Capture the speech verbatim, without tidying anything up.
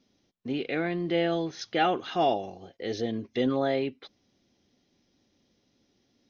The Erindale Scout Hall is in Finlay Place.